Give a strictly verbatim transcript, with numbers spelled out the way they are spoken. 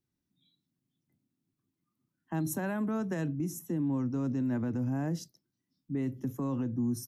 همسرم را در بیست مرداد نود و هشت به اتفاق دوست